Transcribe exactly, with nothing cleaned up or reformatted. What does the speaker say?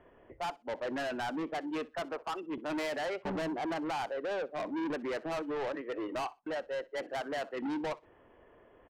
ตัดบอกไปนั่นนะมีการยึดกันไปฟังผิดมาแน่ได้เป็นอันนั้นล่ะได้เด้อเขามีระเบียบเท่าอยู่อันนี้ก็ดีเนาะแล้วแต่แจ้งการแล้วแต่มีบ่